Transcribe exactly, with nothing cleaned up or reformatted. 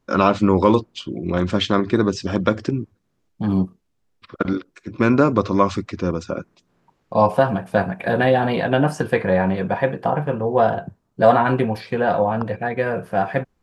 انا عارف انه غلط وما ينفعش نعمل كده، بس بحب اكتم. مم. الكتمان ده بطلعه في الكتابة ساعات. اه، فاهمك فاهمك. انا يعني انا نفس الفكره، يعني بحب التعرف اللي هو لو انا عندي مشكله او عندي حاجه فاحب